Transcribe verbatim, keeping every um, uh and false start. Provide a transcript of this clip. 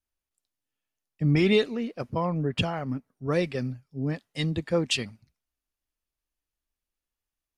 Immediately upon retirement, Reagan went into coaching.